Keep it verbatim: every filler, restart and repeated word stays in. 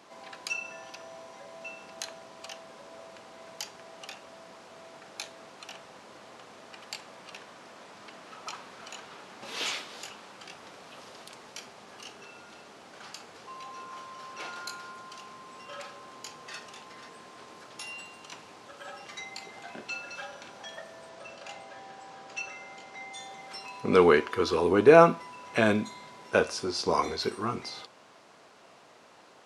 And the weight goes all the way down, and that's as long as it runs.